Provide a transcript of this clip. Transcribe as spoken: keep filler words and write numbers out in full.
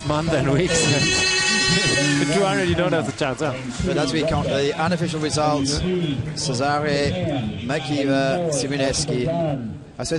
month and weeks. The two hundred, you don't have the chance, huh? But as we count the unofficial results, Cesare, McKeever, Simoneski.